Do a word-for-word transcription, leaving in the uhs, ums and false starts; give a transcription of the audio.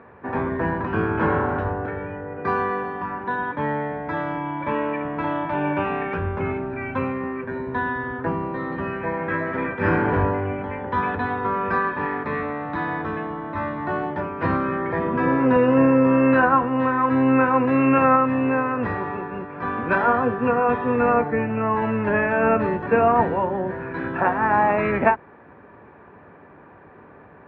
Knock, knock, knocking on heaven's door. Hi, hi.